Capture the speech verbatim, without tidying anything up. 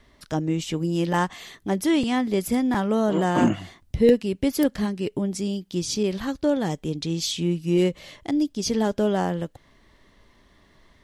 가뮤슈기라 ngazuya lechen lo la pyogi pechu khangi unjin kishi lakdo la denji shuyu ani kishi lakdo la